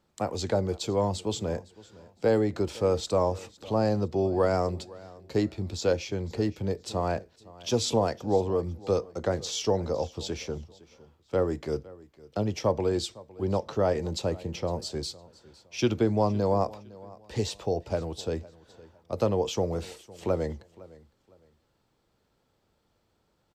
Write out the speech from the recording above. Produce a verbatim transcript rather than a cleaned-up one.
That was a game of two halves, wasn't it? Very good first half, playing the ball round, keeping possession, keeping it tight, just like Rotherham, but against stronger opposition. Very good. Only trouble is, we're not creating and taking chances. Should have been one nil up. Piss poor penalty. I don't know what's wrong with Fleming.